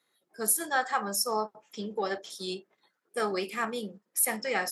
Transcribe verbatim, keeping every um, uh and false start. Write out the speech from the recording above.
可是呢，他们说苹果的皮的维他命相对来